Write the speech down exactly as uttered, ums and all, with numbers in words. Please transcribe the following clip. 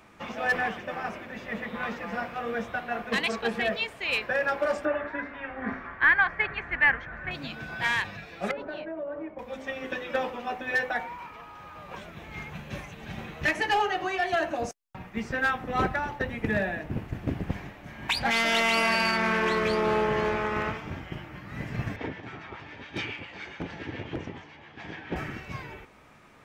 Aneško, sedni si. To je naprosto luxusní muž. Ano, sedni si, Beruško, sedni. Tak, sedni. Pokud si to někdo pamatuje, tak... Tak se toho nebojí ani letos. Když se nám flákáte někde, tak